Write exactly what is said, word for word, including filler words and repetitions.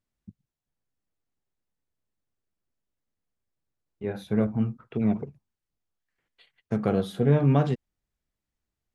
いや、それは本当にやっぱ、だからそれはマジ